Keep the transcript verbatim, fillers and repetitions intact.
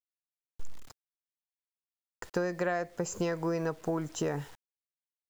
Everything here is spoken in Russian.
кто играет по снегу и на пульте